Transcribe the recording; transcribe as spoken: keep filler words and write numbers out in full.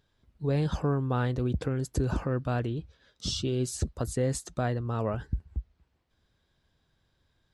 When her mind returns to her body, she is possessed by the Mara.